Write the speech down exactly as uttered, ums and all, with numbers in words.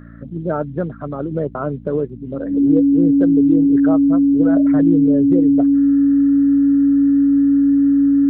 جمع معلومات عن تواجد المرأة ويتم اليوم إيقافها وحاليا جاري البحث.